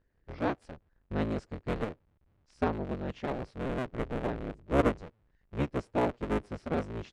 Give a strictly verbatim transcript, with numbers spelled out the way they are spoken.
сжаться на несколько лет. С самого начала своего пребывания в городе Вита сталкивается с различными